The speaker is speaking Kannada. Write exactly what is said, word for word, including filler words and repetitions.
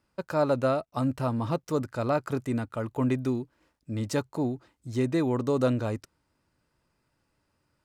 ಕಾಲದ ಅಂಥ ಮಹತ್ವದ್ ಕಲಾಕೃತಿನ ಕಳ್ಕೊಂಡಿದ್ದು ನಿಜಕ್ಕೂ ಎದೆ ಒಡ್ದೋದಂಗಾಯ್ತು.